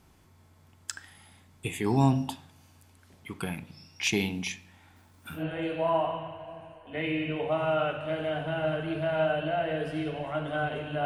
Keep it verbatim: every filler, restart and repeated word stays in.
If you want, you can change. ليلها كنهارها لا يزيغ عنها إلا